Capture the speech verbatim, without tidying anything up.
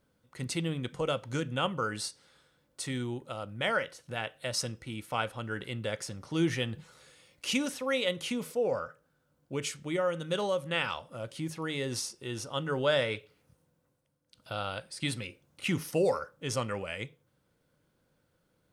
continuing to put up good numbers to uh, merit that S and P five hundred index inclusion. Q three and Q four, which we are in the middle of now. Uh, Q three is is underway. Uh, excuse me, Q four is underway.